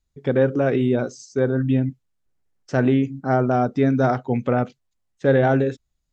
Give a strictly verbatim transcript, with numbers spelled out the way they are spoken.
quererla y hacer el bien. Salí a la tienda a comprar cereales